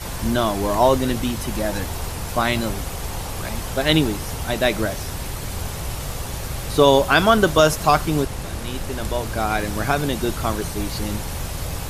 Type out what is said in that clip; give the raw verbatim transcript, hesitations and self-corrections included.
No, we're all gonna be together, finally, right? But anyways, I digress. So I'm on the bus talking with Nathan about God, and we're having a good conversation.